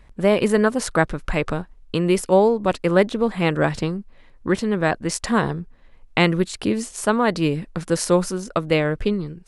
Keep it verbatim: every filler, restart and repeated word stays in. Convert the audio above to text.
There is another scrap of paper in this all but illegible handwriting written about this time, and which gives some idea of the sources of their opinions.